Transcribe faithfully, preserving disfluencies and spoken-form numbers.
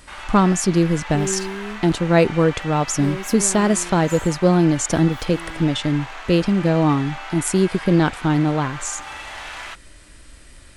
promised to do his best and to write word to Robson, who, satisfied with his willingness to undertake the commission, bade him go on and see if he could not find the lass.